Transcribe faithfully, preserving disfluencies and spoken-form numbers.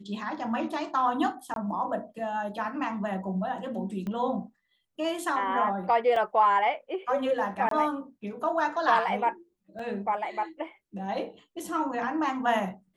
chị hái cho mấy trái to nhất, xong bỏ bịch uh, cho anh mang về cùng với lại cái bộ truyện luôn. Cái xong à, rồi coi như là quà đấy, coi như là cảm quà ơn lại. Kiểu có qua có lại, quà lại mặt. Ừ. Quà lại mặt đấy. Đấy, cái xong rồi anh mang về